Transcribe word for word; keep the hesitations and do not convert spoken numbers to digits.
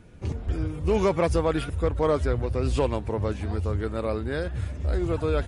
Długo pracowaliśmy w korporacjach, bo to z żoną prowadzimy to generalnie, także to jak